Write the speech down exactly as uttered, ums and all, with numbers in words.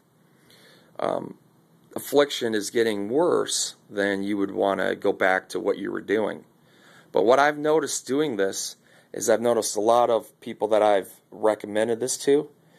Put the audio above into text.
um, affliction is getting worse, then you would want to go back to what you were doing. But what I've noticed doing this is I've noticed a lot of people that I've recommended this to